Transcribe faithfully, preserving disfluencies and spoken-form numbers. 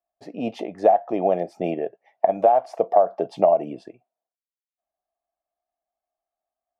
each exactly when it's needed. And that's the part that's not easy.